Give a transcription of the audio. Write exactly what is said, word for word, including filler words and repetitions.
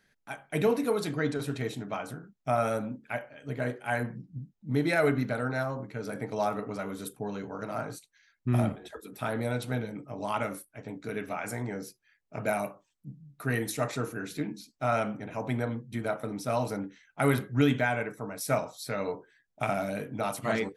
I, I don't think I was a great dissertation advisor. Um, I like I, I maybe I would be better now, because I think a lot of it was I was just poorly organized mm. um, in terms of time management, and a lot of I think good advising is about creating structure for your students um, and helping them do that for themselves. And I was really bad at it for myself. So uh, not surprisingly, right.